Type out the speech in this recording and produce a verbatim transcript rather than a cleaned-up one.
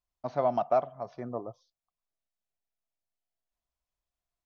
No se va a matar haciéndolas.